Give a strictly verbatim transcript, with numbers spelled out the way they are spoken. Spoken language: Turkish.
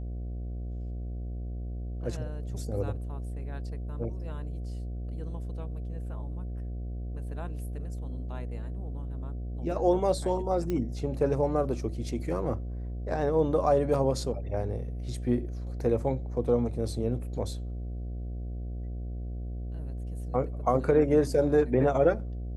Açmak Ee, çok istemedim. güzel bir tavsiye gerçekten bu. Evet. Yani hiç yanıma fotoğraf makinesi almak mesela listemin sonundaydı yani. Onu hemen Ya notlarıma olmazsa olmaz kaydedeceğim. değil. Şimdi telefonlar da çok iyi çekiyor ama yani onun da ayrı bir havası var. Yani hiçbir telefon fotoğraf makinesinin yerini tutmaz. Evet, An- kesinlikle Ankara'ya katılıyorum. gelirsen de beni ara.